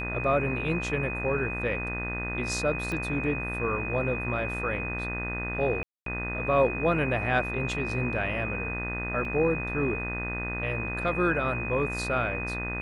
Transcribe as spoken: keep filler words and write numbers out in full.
about an inch and a quarter thick, is substituted for one of my frames. Holes, about one and a half inches in diameter, are bored through it, and covered on both sides